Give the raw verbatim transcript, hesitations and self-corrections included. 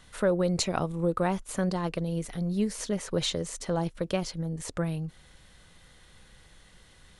for a winter of regrets and agonies and useless wishes till I forget him in the spring.